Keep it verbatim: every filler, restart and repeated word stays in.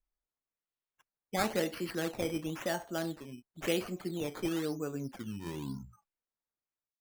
Skycoach is located in South London, adjacent to the Arterial Wellington Road.